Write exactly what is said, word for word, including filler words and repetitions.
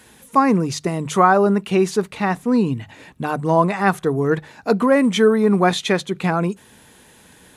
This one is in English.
finally stand trial in the case of Kathleen. Not long afterward, a grand jury in Westchester County